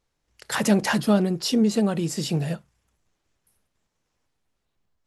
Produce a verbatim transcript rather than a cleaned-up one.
가장 자주 하는 취미 생활이 있으신가요?